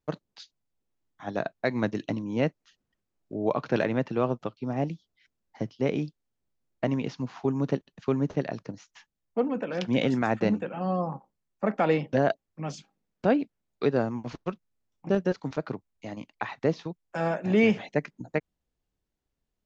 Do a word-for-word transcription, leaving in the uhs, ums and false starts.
دورت على اجمد الانميات واكتر الانميات اللي واخده تقييم عالي، هتلاقي انمي اسمه فول ميتال فول ميتال الكيميست، فول ميتال كيميائي الكيميست، فول المعدني. ميتال اه اتفرجت عليه ده بالمناسبة. طيب، ايه ده المفروض ده ده تكون فاكره، يعني احداثه آه آه، ليه؟ محتاج محتاج